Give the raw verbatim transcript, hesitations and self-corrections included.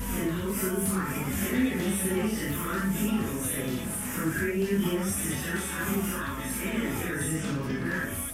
and also smiles and a destination for unbeatable things, from creative gifts to just having fun and irresistible desserts.